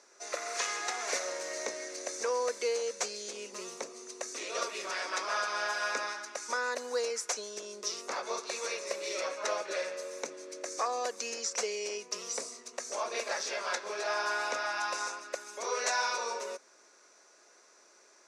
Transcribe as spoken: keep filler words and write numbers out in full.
No, they bill me. He don't be my mama. Man, wasting. I go keep waiting be your problem. All these ladies want make I share my cola. Cola.